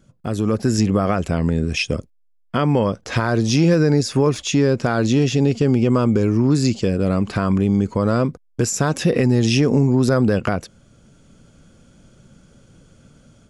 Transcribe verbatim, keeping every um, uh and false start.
عضلات زیر بغل تمرینش داد. اما ترجیح دنیس ولف چیه؟ ترجیحش اینه که میگه من به روزی که دارم تمرین میکنم به سطح انرژی اون روزم دقت.